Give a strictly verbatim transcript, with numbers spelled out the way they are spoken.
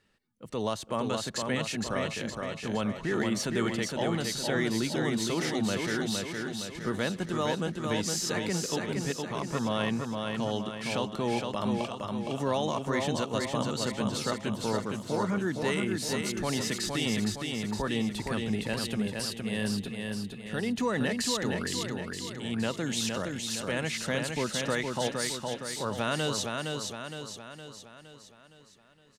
of the Las Bambas expansion project. The one query said they would take all necessary legal and social measures to prevent the development of a second open-pit copper mine called Chalcobamba. Overall, operations at Las Bambas have been disrupted for over four hundred days since twenty sixteen, according to company estimates. And turning to our next story, another strike. Spanish transport strike halts Orvana's